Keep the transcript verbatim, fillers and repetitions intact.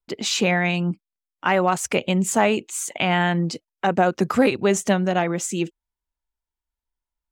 sharing ayahuasca insights and about the great wisdom that I received.